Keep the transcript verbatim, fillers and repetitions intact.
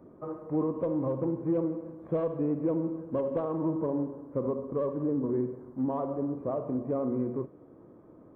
पूर्वतम भवतम श्रियम सदेव्यम भवताम रूपम सर्वत्र विजयं भवेत् माल्यं सा चिंत्यामि तो